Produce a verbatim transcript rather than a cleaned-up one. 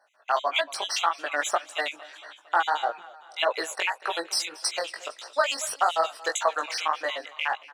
elemental shaman or something, um, you know, is that going to take the place of the totem shaman at